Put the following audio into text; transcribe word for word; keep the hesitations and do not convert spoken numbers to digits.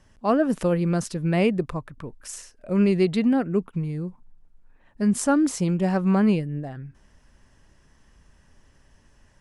Oliver thought he must have made the pocketbooks, only they did not look new, and some seemed to have money in them.